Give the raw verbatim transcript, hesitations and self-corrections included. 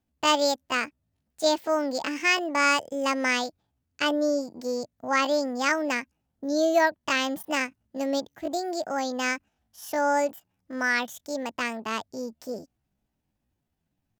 ꯇꯔꯦꯠꯇ ꯆꯦꯐꯣꯡꯒꯤ ꯑꯍꯥꯟꯕ ꯂꯃꯥꯏ ꯑꯅꯤꯒꯤ ꯋꯥꯔꯦꯡ ꯌꯥꯎꯅ ꯅ꯭ꯌꯨ ꯌꯣꯔꯛ ꯇꯥꯏꯝꯁꯅ ꯅꯨꯃꯤꯠ ꯈꯨꯗꯤꯡꯒꯤ ꯑꯣꯏꯅ ꯁꯣꯜꯖ ꯃꯥꯔꯆꯀꯤ ꯃꯇꯥꯡꯗ ꯏꯈꯤ꯫